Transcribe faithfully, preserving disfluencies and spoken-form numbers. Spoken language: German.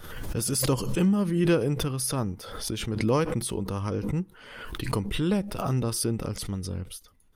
Es ist doch immer wieder interessant, sich mit Leuten zu unterhalten, die komplett anders sind als man selbst.